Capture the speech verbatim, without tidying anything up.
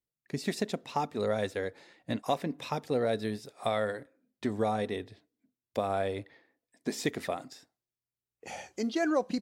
Because you're such a popularizer, and often popularizers are derided by the sycophants. In general, pe-